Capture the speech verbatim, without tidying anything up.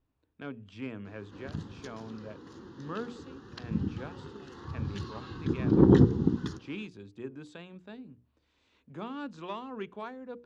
Now, Jim has just shown that mercy and justice can be brought together. Jesus did the same thing. God's law required a